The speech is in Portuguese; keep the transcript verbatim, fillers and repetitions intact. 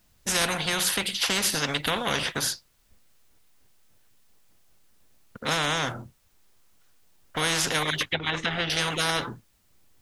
Eram rios fictícios e mitológicos. Ah, pois eu acho que é mais da região da.